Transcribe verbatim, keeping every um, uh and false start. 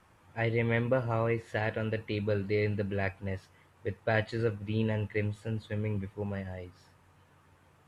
I remember how I sat on the table there in the blackness, with patches of green and crimson swimming before my eyes.